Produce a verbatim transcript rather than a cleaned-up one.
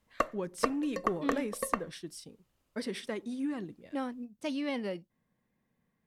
我经历过类似的事情、嗯、而且是在医院里面。那在医院的